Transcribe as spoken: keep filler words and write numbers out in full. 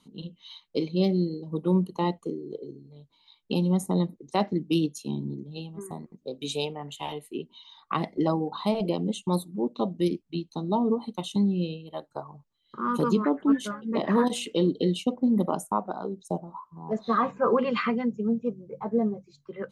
ايه اللي هي الهدوم بتاعت ال... ال... يعني مثلا بتاعت البيت، يعني اللي هي مم. مثلا بيجامة مش عارف ايه. ع- لو حاجة مش مظبوطة بي- بيطلعوا روحك عشان يرجعوها. اه فدي طبعا برضو برضه عندك مشكلة. هو حق. ش... ال- الشوبينج بقى صعب قوي بصراحة. بس عارفة قولي الحاجة، انت وانت قبل ما تشتري